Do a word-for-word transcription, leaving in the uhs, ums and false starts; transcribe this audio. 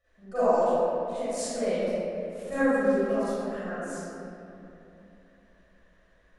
God, she exclaimed, fervently clasping her hands.